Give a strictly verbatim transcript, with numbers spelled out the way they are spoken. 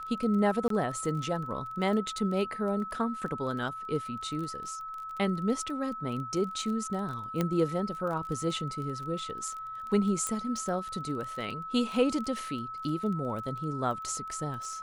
he can nevertheless, in general, manage to make her uncomfortable enough if he chooses. And Mister Redmayne did choose now, in the event of her opposition to his wishes. When he set himself to do a thing, he hated defeat even more than he loved success.